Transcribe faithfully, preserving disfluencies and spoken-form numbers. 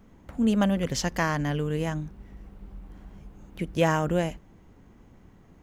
พรุ่งนี้มนุษย์หยุดราชการนะรู้หรือยังหยุดยาวด้วย